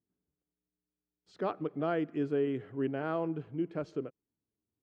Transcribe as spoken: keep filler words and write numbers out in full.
Scot McKnight is a renowned New Testament